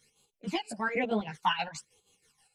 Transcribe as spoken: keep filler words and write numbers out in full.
If it's greater than like a five or